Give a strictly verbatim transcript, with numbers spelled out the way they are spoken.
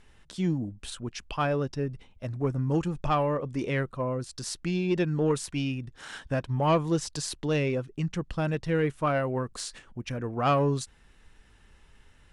cubes which piloted and were the motive power of the air cars to speed and more speed, that marvelous display of interplanetary fireworks which had aroused